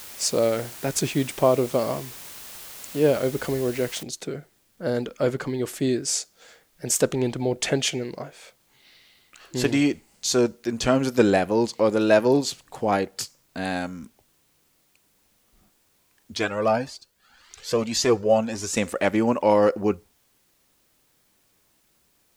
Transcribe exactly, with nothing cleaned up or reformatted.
So that's a huge part of, um, yeah, overcoming rejections too, and overcoming your fears, and stepping into more tension in life. So mm. do you? So in terms of the levels, are the levels quite um, generalized? So would you say one is the same for everyone, or would